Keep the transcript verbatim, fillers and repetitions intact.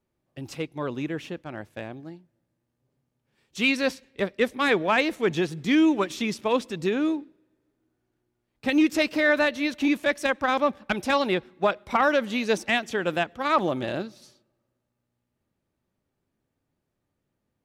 and take more leadership in our family? Jesus, if, if my wife would just do what she's supposed to do, can you take care of that, Jesus? Can you fix that problem? I'm telling you, what part of Jesus' answer to that problem is,